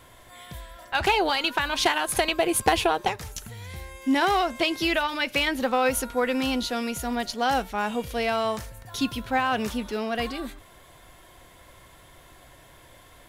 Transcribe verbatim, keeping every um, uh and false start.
Okay, well, any final shout-outs to anybody special out there? No, thank you to all my fans that have always supported me and shown me so much love. Uh, hopefully I'll keep you proud and keep doing what I do.